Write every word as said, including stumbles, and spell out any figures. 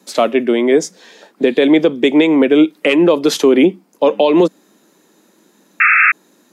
started doing is they tell me the beginning, middle, end of the story, or almost